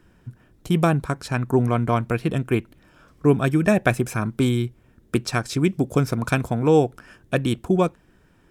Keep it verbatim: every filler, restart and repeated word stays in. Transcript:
ที่บ้านพักชานกรุงลอนดอนประเทศอังกฤษรวมอายุได้แปดสิบสามปีปิดฉากชีวิตบุคคลสำคัญของโลกอดีตผู้ว่า